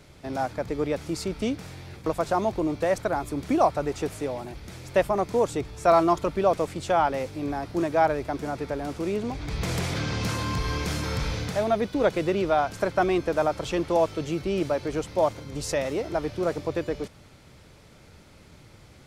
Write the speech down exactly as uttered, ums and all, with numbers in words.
Nella categoria T C T lo facciamo con un tester, anzi un pilota d'eccezione. Stefano Corsi sarà il nostro pilota ufficiale in alcune gare del campionato italiano turismo. È una vettura che deriva strettamente dalla trecentootto G T I by Peugeot Sport di serie, la vettura che potete